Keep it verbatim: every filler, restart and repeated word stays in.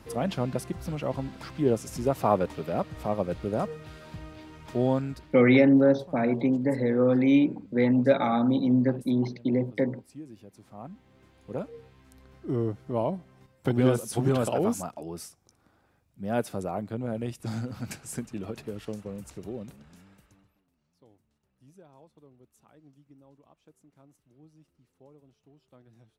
Jetzt reinschauen, das gibt es nämlich auch im Spiel. Das ist dieser Fahrwettbewerb, Fahrerwettbewerb. Und Florian was fighting the heroically when the army in the east elected. Zielsicher zu fahren, oder? Äh, ja. Wenn probieren wir es einfach mal aus. Mehr als versagen können wir ja nicht. Das sind die Leute ja schon von uns gewohnt. So, diese Herausforderung wird zeigen, wie genau du abschätzen kannst, wo sich die vorderen Stoßstangen,